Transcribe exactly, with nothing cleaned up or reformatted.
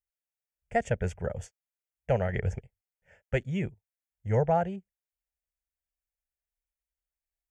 Ketchup is gross. Don't argue with me. But you, your body,